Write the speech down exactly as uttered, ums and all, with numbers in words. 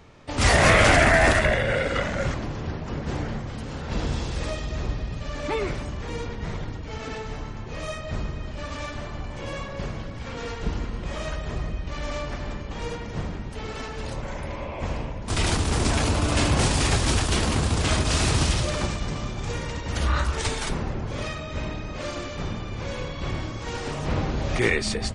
¿Qué es esto?